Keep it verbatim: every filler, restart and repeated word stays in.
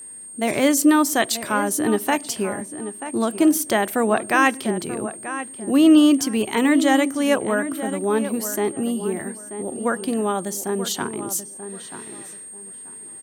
There is no such there cause and no effect here. And effect Look here. instead for what Look God can do. God can we need to be energetically be at work energetically for the one who sent me here, working while the sun shines.